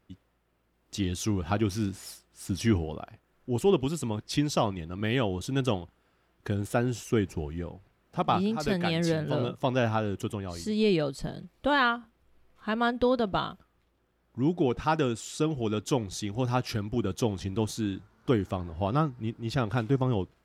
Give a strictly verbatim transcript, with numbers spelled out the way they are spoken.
结束了，他就是死死去活来。我说的不是什么青少年的，没有，我是那种可能三十岁左右，他把他的感情 放, 放在他的最重要一，事业有成，对啊，还蛮多的吧。如果他的生活的重心或他全部的重心都是对方的话，那你你想想看，对方有